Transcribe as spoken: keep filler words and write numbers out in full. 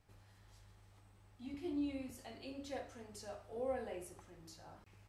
You can use an inkjet printer or a laser printer.